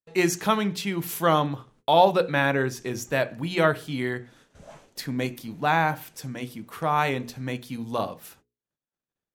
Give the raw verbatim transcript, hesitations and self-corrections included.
is coming to you from All That Matters is that we are here to make you laugh, to make you cry, and to make you love.